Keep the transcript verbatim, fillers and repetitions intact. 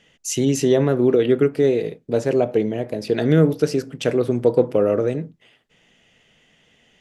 Sí, se llama Duro. Yo creo que va a ser la primera canción. A mí me gusta así escucharlos un poco por orden.